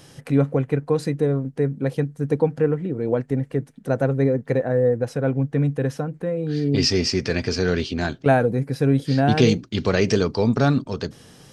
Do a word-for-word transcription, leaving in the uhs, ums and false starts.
escribas cualquier cosa y te, te- la gente te compre los libros. Igual tienes que tratar de, cre- eh, de hacer algún tema interesante Y y, sí, sí, tenés que ser original. claro, tienes que ser ¿Y qué? original. ¿Y, y por ahí te lo compran o te